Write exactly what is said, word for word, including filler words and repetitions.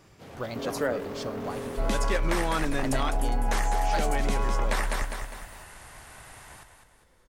branch That's off right. of and show him why he can. Let's get Mu on and then and not then in, show any of his legs.